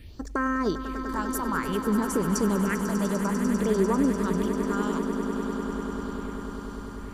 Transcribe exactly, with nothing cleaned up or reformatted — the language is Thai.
ภาคใต้ครั้งสมัยคุณทักษิณชินวัตรเป็นนายกรัฐมนตรีว่ามีความผิดพลาด